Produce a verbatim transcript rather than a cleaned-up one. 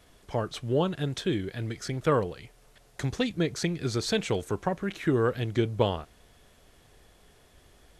parts one and two and mixing thoroughly. Complete mixing is essential for proper cure and good bond.